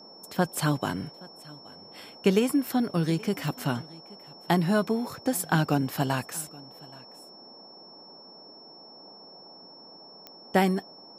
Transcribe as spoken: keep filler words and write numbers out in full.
Verzaubern. Gelesen von Ulrike Kapfer. Ein Hörbuch des Argon Verlags. Dein